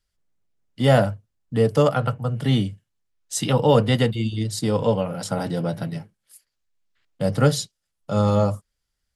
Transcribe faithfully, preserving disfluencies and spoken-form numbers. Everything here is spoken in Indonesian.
Iya, dia itu anak menteri, C O O, dia jadi C O O kalau nggak salah jabatannya. Ya terus eh,